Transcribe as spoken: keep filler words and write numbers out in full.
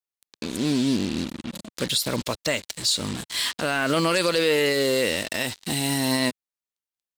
mm, puoi aggiustare un po' a te, insomma. Allora, l'onorevole eh, eh,